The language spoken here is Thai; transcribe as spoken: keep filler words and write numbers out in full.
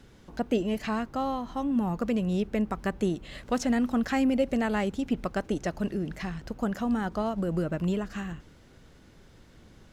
ปกติไงคะก็ห้องหมอก็เป็นอย่างนี้เป็นปกติเพราะฉะนั้นคนไข้ไม่ได้เป็นอะไรที่ผิดปกติจากคนอื่นค่ะทุกคนเข้ามาก็เบื่อเบื่อแบบนี้ละค่ะ